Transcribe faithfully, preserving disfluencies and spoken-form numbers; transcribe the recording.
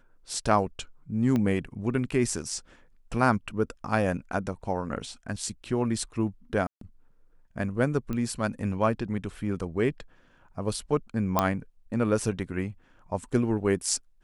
Stout, new-made wooden cases, clamped with iron at the corners and securely screwed down. And when the policeman invited me to feel the weight, I was put in mind, in a lesser degree, of Gilverthwaite's